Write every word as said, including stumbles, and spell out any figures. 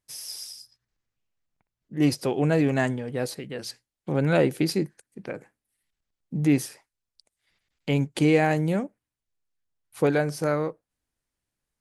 Listo, una de un año, ya sé, ya sé. Bueno, la difícil, ¿qué tal? Dice, ¿en qué año fue lanzado